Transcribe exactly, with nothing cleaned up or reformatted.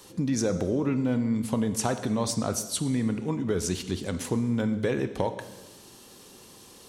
dieser brodelnden, von den Zeitgenossen als zunehmend unübersichtlich empfundenen Belle Epoque